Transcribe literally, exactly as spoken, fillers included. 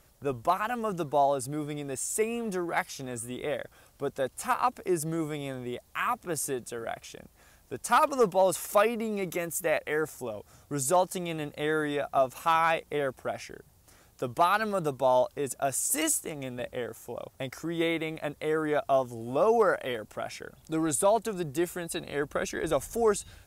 The bottom of the ball is moving in the same direction as the air, but the top is moving in the opposite direction. The top of the ball is fighting against that airflow, resulting in an area of high air pressure. The bottom of the ball is assisting in the airflow and creating an area of lower air pressure. The result of the difference in air pressure is a force